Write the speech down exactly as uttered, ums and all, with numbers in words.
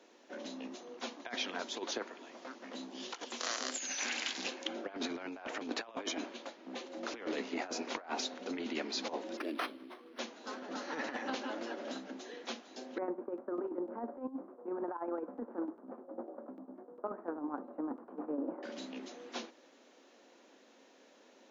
Action Lab sold separately. Ramsey learned that from the television. Clearly, he hasn't grasped the medium's full potential. Ramsey takes the lead in testing. Newman evaluates systems. Both of them watch too much T V.